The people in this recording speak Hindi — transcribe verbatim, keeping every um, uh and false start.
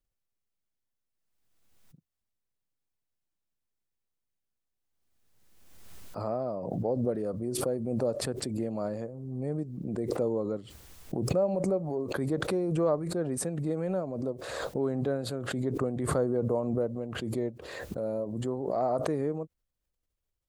हाँ बहुत बढ़िया, पी एस फाइव में तो अच्छे अच्छे गेम आए हैं, मैं भी देखता हूँ। अगर उतना मतलब क्रिकेट के जो अभी का रिसेंट गेम है ना, मतलब वो इंटरनेशनल क्रिकेट ट्वेंटी फाइव या डॉन ब्रैडमैन क्रिकेट जो आ- आते हैं,